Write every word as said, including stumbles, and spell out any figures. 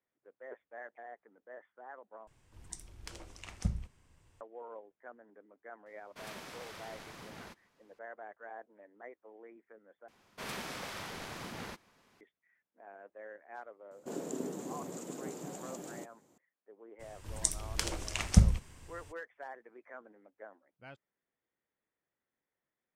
the best backpack and the best saddle bronc in the world coming to Montgomery, Alabama, full baggage in, in the bareback riding and maple leaf in the south. Uh, they're out of a awesome breeding program that we have going on. So we're we're excited to be coming to Montgomery. That's